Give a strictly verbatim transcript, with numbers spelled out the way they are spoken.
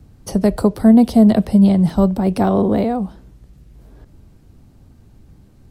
to the Copernican opinion held by Galileo.